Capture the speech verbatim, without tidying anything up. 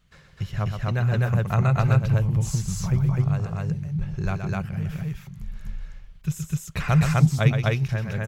Ich habe hab innerhalb, innerhalb von anderthalb Wochen zweimal einen Ladereifen. Das, das kann, kann eigentlich kein